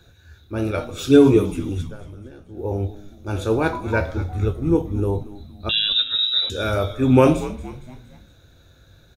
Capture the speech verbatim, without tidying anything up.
Mangi la kusngeu yo ci usda mana tu ong man sawat ilat ilat kumlo kumlo a few months